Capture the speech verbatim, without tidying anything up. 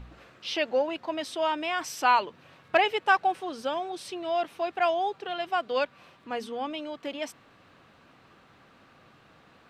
chegou e começou a ameaçá-lo. Para evitar confusão, o senhor foi para outro elevador, mas o homem o teria